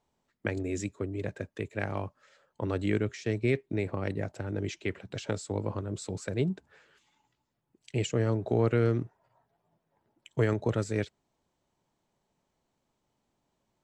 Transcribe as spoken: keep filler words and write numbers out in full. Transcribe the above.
megnézik, hogy mire tették rá a, a nagyi örökségét, néha egyáltalán nem is képletesen szólva, hanem szó szerint. És olyankor, olyankor azért